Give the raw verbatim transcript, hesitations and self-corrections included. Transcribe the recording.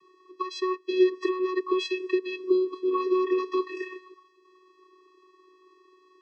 Pasar y entrar al arco sin que ningún jugador lo toque.